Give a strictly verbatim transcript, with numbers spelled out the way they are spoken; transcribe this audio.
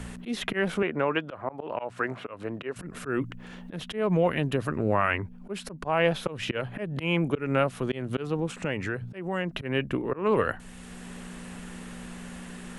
He scarcely noted the humble offerings of indifferent fruit, and still more indifferent wine, which the pious Socia had deemed good enough for the invisible stranger they were intended to allure.